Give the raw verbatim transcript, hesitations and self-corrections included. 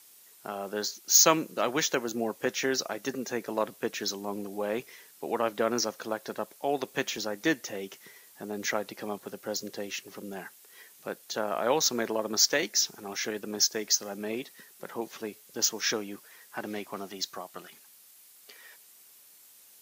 Uh, there's some, I wish there was more pictures. I didn't take a lot of pictures along the way, but what I've done is I've collected up all the pictures I did take and then tried to come up with a presentation from there. But uh, I also made a lot of mistakes, and I'll show you the mistakes that I made, but hopefully this will show you how to make one of these properly.